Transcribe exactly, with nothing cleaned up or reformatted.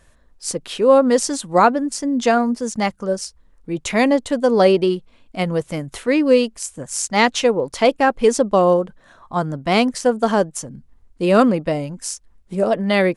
secure Missus Robinson Jones's necklace, return it to the lady, and within three weeks the snatcher will take up his abode on the banks of the Hudson, the only banks, the ordinary